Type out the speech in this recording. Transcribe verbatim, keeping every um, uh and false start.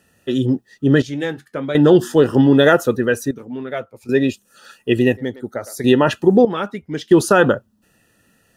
E, imaginando que também não foi remunerado, se eu tivesse sido remunerado para fazer isto, evidentemente que o caso seria mais problemático, mas que eu saiba,